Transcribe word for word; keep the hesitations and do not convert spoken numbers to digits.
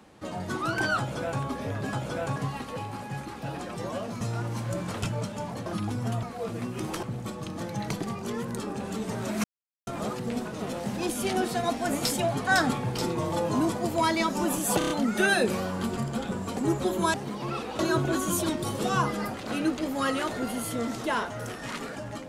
Ici, nous sommes en position un. Nous pouvons aller en position deux. Nous pouvons aller en position trois. Et nous pouvons aller en position quatre.